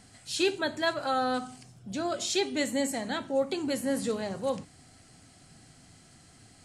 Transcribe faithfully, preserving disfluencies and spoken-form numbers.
ship मतलब जो ship business है ना, पोर्टिंग बिजनेस जो है वो